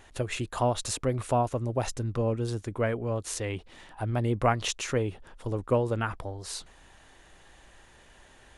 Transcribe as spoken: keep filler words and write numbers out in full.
so she caused to spring forth on the western borders of the great world sea, a many-branched tree full of golden apples.